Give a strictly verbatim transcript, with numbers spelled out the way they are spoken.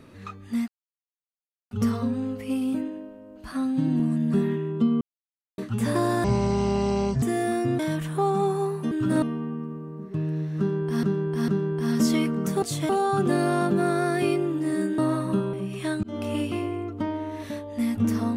텅 빈 방문을 닫은 대로 너 아, 아, 아직도 채워 남아있는 너 향기 내 텅